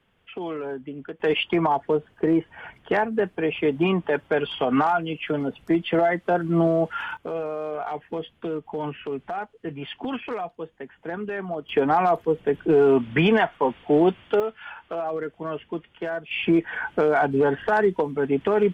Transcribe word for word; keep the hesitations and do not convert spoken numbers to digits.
din câte știm, a fost scris chiar de președinte personal, niciun speechwriter nu uh, a fost consultat. Discursul a fost extrem de emoțional, a fost uh, bine făcut, uh, au recunoscut chiar și uh, adversarii, competitorii